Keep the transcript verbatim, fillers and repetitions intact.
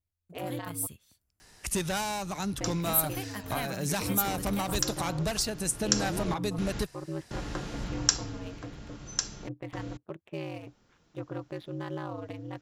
اكتظاظ عندكم زحمة، فما عبيد تقعد برشا تستنى، فما عبيد ما تف empezando porque yo creo que es una labor en la